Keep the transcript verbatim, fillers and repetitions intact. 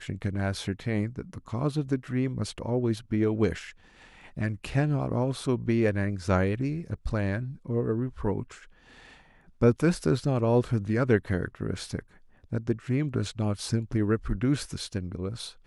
reflection can ascertain that the cause of the dream must always be a wish, and cannot also be an anxiety, a plan, or a reproach. But this does not alter the other characteristic, that the dream does not simply reproduce the stimulus,